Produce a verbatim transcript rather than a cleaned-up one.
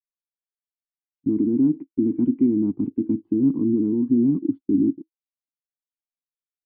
Norberak lekarkeena partekatzea ondo legokeela uste dugu.